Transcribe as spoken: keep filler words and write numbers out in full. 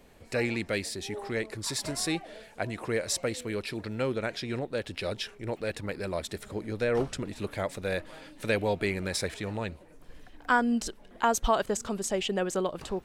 daily basis. You create consistency and you create a space where your children know that actually you're not there to judge, you're not there to make their lives difficult, you're there ultimately to look out for their for their well-being and their safety online. And as part of this conversation there was a lot of talk